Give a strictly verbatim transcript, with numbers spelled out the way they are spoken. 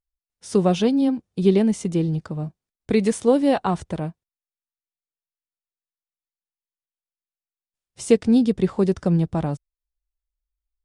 С уважением, Елена Сидельникова. Предисловие автора. Все книги приходят ко мне по разу.